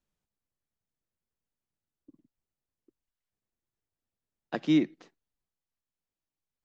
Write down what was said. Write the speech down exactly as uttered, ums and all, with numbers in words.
اكيد.